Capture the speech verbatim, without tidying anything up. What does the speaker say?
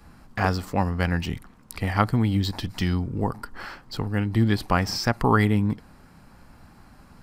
as a form of energy. Okay, how can we use it to do work? So we're going to do this by separating